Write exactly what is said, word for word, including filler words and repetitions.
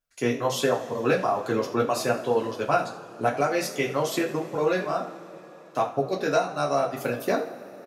que no sea un problema o que los problemas sean todos los demás. La clave es que no siendo un problema tampoco te da nada diferencial.